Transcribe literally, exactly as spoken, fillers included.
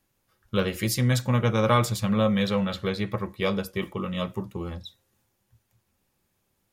L'edifici més que una catedral s'assembla més a una església parroquial d'estil colonial portuguès.